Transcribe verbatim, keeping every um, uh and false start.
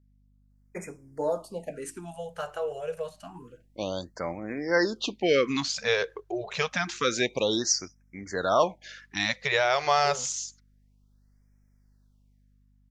Eu boto na cabeça que eu vou voltar a tal hora e volto a tal hora. Ah, então. E aí, tipo, não sei, é, o que eu tento fazer pra isso, em geral, é criar umas.